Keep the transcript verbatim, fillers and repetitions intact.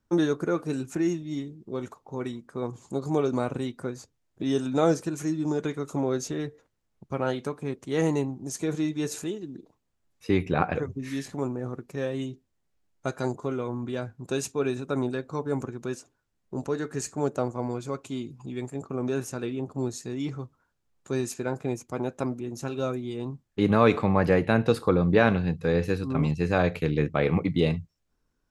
Yo creo que el frisbee o el cocorico son como los más ricos. Y el, no, es que el frisbee es muy rico como ese panadito que tienen. Es que frisbee es frisbee. Sí, Pero claro. frisbee es como el mejor que hay acá en Colombia. Entonces por eso también le copian, porque pues un pollo que es como tan famoso aquí y ven que en Colombia le sale bien como usted dijo, pues esperan que en España también salga bien. Y no, y como allá hay tantos colombianos, entonces eso Mm. también se sabe que les va a ir muy bien.